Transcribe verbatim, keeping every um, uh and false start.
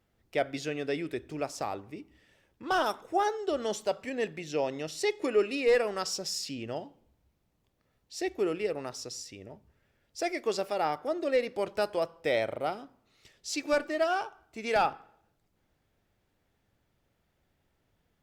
che ha bisogno d'aiuto e tu la salvi, ma quando non sta più nel bisogno, se quello lì era un assassino, se quello lì era un assassino, sai che cosa farà? Quando l'hai riportato a terra, si guarderà, ti dirà: